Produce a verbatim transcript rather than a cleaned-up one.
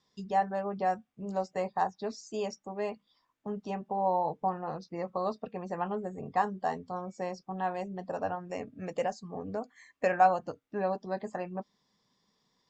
y ya luego ya los dejas. Yo sí estuve un tiempo con los videojuegos porque a mis hermanos les encanta, entonces una vez me trataron de meter a su mundo, pero luego, tu- luego tuve que salirme